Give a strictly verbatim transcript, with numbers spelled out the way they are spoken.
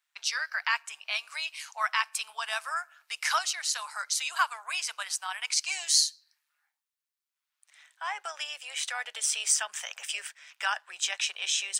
jerk or acting angry or acting whatever because you're so hurt. So you have a reason, but it's not an excuse. I believe you started to see something. If you've got rejection issues